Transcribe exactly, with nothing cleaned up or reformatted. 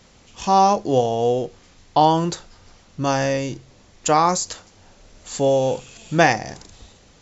How aren't my just for me?